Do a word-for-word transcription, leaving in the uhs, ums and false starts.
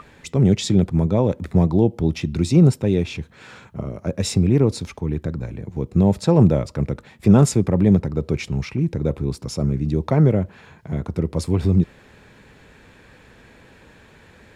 Что мне очень сильно помогало, помогло получить друзей настоящих, ассимилироваться в школе и так далее. Вот. Но в целом, да, скажем так, финансовые проблемы тогда точно ушли. Тогда появилась та самая видеокамера, которая позволила мне...